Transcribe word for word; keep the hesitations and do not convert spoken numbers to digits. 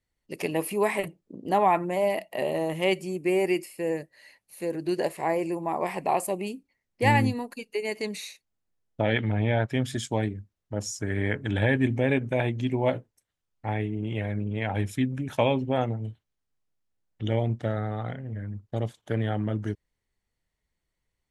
لكن لو في واحد نوعا ما آه، هادي بارد في في ردود افعاله مع واحد عصبي، يعني مم. ممكن الدنيا تمشي. طيب ما هي هتمشي شوية، بس الهادي البارد ده هيجيله وقت هي يعني هيفيد بيه خلاص بقى. أنا لو أنت يعني الطرف التاني عمال